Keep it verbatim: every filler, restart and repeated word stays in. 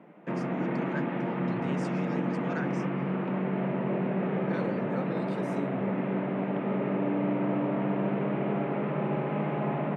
Lex Luthor, né? Então tu tem esses dilemas morais. Cara, realmente, assim...